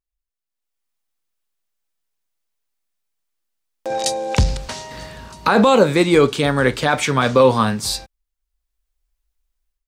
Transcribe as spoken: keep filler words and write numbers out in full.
I bought a video camera to capture my bow hunts.